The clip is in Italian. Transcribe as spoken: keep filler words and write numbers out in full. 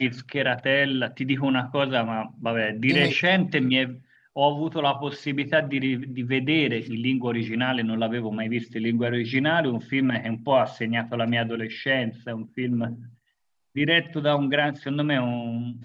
Scheratella, ti dico una cosa, ma vabbè, di Dimmi. recente mi è, ho avuto la possibilità di, di vedere in lingua originale, non l'avevo mai visto in lingua originale, un film che un po' ha segnato la mia adolescenza, un film diretto da un gran, secondo me, un